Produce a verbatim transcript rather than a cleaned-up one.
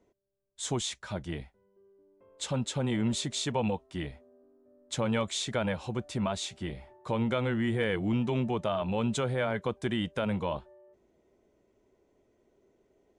소식하기, 천천히 음식 씹어 먹기, 저녁 시간에 허브티 마시기, 건강을 위해 운동보다 먼저 해야 할 것들이 있다는 것.